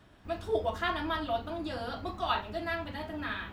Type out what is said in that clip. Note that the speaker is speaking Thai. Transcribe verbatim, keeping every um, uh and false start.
มันถูกกว่าค่าน้ำมันรถต้องเยอะเมื่อก่อนยังก็นั่งไปได้ตั้งนาน